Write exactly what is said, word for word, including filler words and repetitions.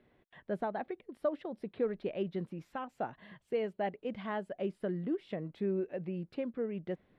The South African Social Security Agency, SASSA, says that it has a solution to the temporary dis-